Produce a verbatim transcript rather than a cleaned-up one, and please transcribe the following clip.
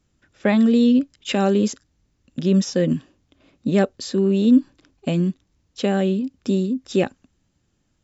Franklin Charles Gimson Yap Su Yin and Chia Tee Chiak